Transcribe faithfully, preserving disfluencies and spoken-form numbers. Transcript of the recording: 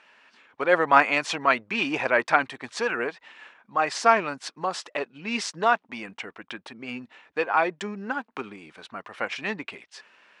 Whatever my answer might be, had I time to consider it, my silence must at least not be interpreted to mean that I do not believe as my profession indicates.